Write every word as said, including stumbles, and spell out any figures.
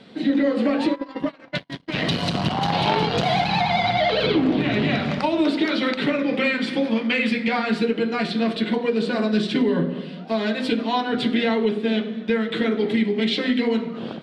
You know it's my children, my brother. Yeah, yeah. All those guys are incredible bands full of amazing guys that have been nice enough to come with us out on this tour. Uh, and it's an honor to be out with them. They're incredible people. Make sure you go and